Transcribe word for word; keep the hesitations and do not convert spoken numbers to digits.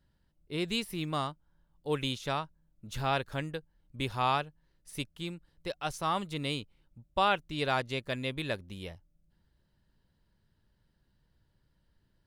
एह्‌दी सीमा ओडिशा, झारखंड, बिहार, सिक्किम ते असम जनेही भारती राज्यें कन्नै बी लगदी ऐ।